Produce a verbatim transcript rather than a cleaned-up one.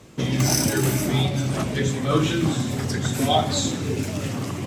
There with feet, fixed motions, squats.